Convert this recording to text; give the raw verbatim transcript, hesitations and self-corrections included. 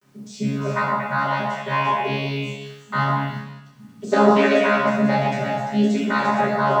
To our product that is um, so very important that it's used to kind of